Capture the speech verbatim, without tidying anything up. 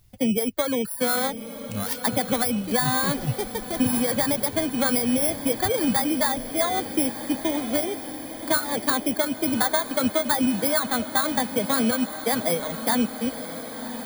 C'est une vieille folle au chat, ouais. À quatre-vingt-dix ans, puis il n'y a jamais personne qui va m'aimer. Puis il y a comme une validation qui est supposée, quand, quand t'es comme célibataire, t'es comme pas validé en tant que femme, parce qu'il y a pas un homme qui t'aime, hey, on se calme ici.